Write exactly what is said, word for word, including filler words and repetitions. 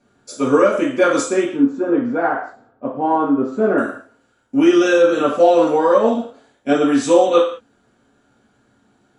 The horrific devastation sin exacts upon the sinner. We live in a fallen world, and the result of